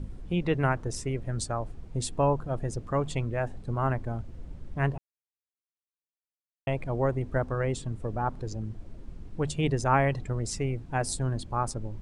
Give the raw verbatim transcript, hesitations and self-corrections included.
He did not deceive himself. He spoke of his approaching death to Monica, and make a worthy preparation for baptism, which he desired to receive as soon as possible.